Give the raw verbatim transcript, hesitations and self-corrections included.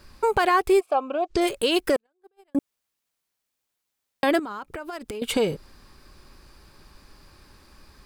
પરંપરાથી સમૃદ્ધ એક રંગબેરંગી પ્રવર્તે છે.